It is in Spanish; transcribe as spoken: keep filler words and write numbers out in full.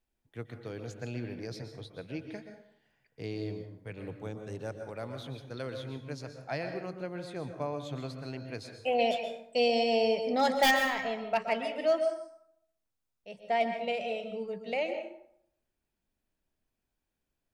Creo que todavía no está en librerías en Costa Rica, eh, pero lo pueden pedir por Amazon. Está la versión impresa. ¿Hay alguna otra versión, Pau? ¿Solo está en la impresa? Eh, eh, no, está en Baja Libros, está en, Play, en Google Play.